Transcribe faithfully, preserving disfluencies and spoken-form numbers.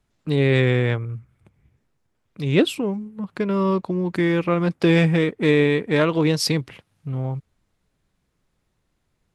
Eh, y eso, más que nada, como que realmente es, eh, eh, es algo bien simple. No,